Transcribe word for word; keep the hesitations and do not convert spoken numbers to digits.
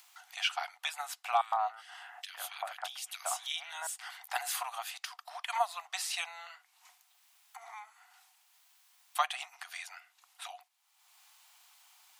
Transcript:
wir schreiben Businessplan, der Vater dies, das, jenes, dann ist Fotografie tut gut immer so ein bisschen mh, weiter hinten gewesen. So.